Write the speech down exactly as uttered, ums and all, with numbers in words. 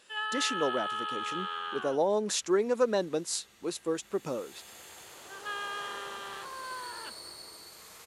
Additional ratification, with a long string of amendments, was first proposed.